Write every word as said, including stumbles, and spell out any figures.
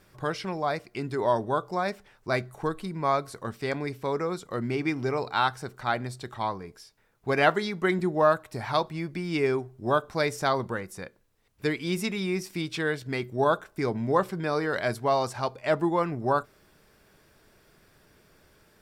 personal life into our work life, like quirky mugs or family photos, or maybe little acts of kindness to colleagues. Whatever you bring to work to help you be you, Workplace celebrates it. Their easy-to-use features make work feel more familiar as well as help everyone work.